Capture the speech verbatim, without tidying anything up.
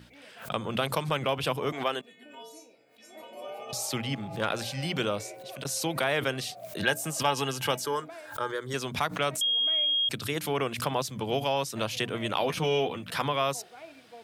Ähm, und dann kommt man, glaube ich, auch irgendwann in es zu lieben. Ja, also ich liebe das. Ich finde das so geil, wenn ich... Letztens war so eine Situation, äh, wir haben hier so einen Parkplatz, gedreht wurde und ich komme aus dem Büro raus und da steht irgendwie ein Auto und Kameras.